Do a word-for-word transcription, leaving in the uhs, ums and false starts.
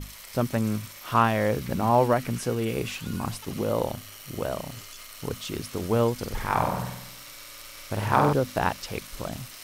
Something higher than all reconciliation must will, will, which is the will to power. But how doth that take place?